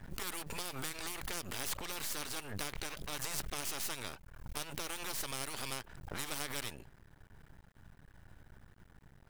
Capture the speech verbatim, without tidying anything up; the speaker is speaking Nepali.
त्यो रूपमा बेंगलोरका भास्कुलर सर्जन डाक्टर अजिज पासासँग अन्तरङ्ग समारोहमा विवाह गरिन्।